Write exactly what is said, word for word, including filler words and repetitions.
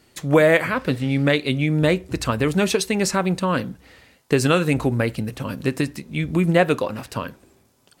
It's where it happens, and you make and you make the time. There is no such thing as having time. There's another thing called making the time. That you, we've never got enough time.